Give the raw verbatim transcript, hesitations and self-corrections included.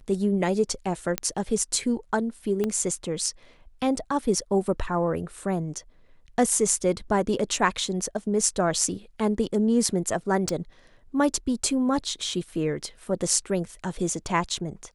the united efforts of his two unfeeling sisters and of his overpowering friend, assisted by the attractions of Miss Darcy and the amusements of London, might be too much, she feared, for the strength of his attachment.